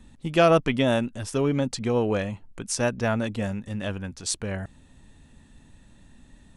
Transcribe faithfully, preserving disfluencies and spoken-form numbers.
He got up again, as though he meant to go away, but sat down again in evident despair.